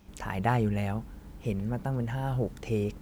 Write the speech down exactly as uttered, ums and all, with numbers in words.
ถ่ายได้อยู่แล้วเห็นมาตั้งเป็นห้าหกเทค